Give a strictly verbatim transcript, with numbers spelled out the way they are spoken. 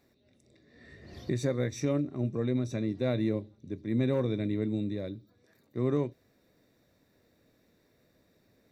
Esa reacción a un problema sanitario de primer orden a nivel mundial logró